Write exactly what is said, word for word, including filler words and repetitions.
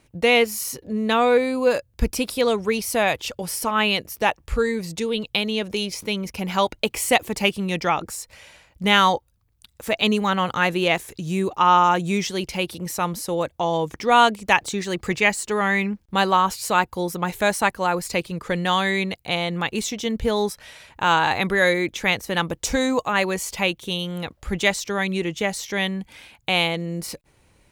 There's no particular research or science that proves doing any of these things can help except for taking your drugs. Now, for anyone on I V F, you are usually taking some sort of drug. That's usually progesterone. My last cycles, my first cycle, I was taking Crenone and my estrogen pills. Uh, embryo transfer number two, I was taking progesterone, eudogestrone, and